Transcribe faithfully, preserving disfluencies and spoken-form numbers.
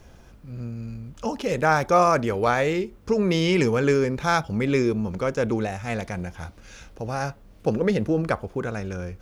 อืมโอเคได้ก็เดี๋ยวไว้พรุ่งนี้หรือว่าลืนถ้าผมไม่ลืมผมก็จะดูแลให้แล้วกันนะครับเพราะว่าผมก็ไม่เห็นผู้กำกับเขาพูดอะไรเลย